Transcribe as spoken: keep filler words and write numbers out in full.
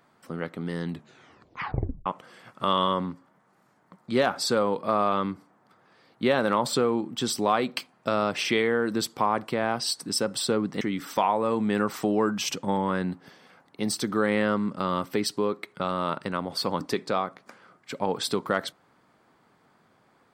definitely recommend. Um, yeah, so, um, yeah, then also just like, uh, share this podcast, this episode. Make sure you follow Men Are Forged on Instagram, uh, Facebook, uh, and I'm also on TikTok, which always still cracks